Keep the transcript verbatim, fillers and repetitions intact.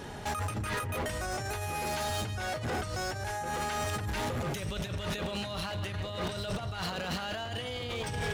देव देव देव महादेव बोल बाबा हर हर रे